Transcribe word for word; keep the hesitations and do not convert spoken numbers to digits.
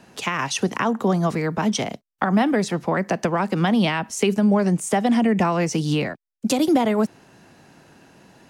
cash without going over your budget. Our members report that the Rocket Money app saved them more than seven hundred dollars a year. Getting better with